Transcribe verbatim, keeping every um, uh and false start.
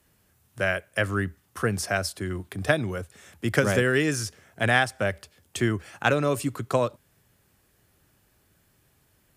that every prince has to contend with, because right. there is an aspect to, I don't know if you could call it